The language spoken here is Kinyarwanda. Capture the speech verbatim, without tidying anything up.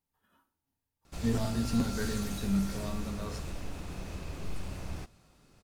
N'irangi ntabwo ari imikino kandi nazo.